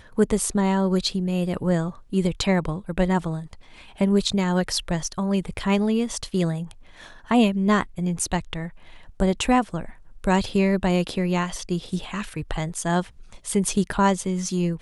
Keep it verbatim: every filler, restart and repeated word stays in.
with the smile which he made at will, either terrible or benevolent, and which now expressed only the kindliest feeling. "I am not an inspector, but a traveler, brought here by a curiosity he half repents of, since he causes you